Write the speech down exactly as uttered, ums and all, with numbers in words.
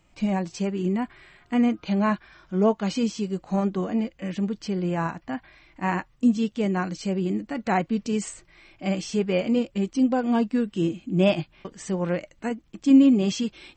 퇴할 제비나 아니 탱아 로가시시기 콘도 아니 림부칠리아다 아 인지께 날 제비인다 다이비티스 에 시베 아니 징방아 규기 네 서로 다 진니 내시